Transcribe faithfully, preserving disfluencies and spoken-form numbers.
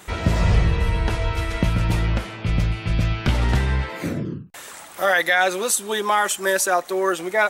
Alright guys, well, this is William Myers from Mess Outdoors, and we got